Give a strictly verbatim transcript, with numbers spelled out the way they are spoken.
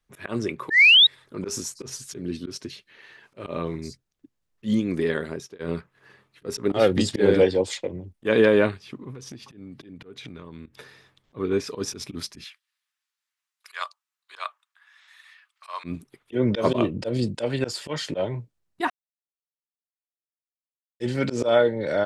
Fernsehen gucken. Und das ist, das ist ziemlich lustig. Ähm, Being There heißt er. Ich weiß aber Ah, nicht, muss wie ich mir der. gleich aufschreiben. Ja, ja, ja. Ich weiß nicht den, den deutschen Namen. Aber der ist äußerst lustig. Ja, ja. Ähm, Jürgen, darf aber ich, darf ich, darf ich das vorschlagen? ja, Ich würde sagen,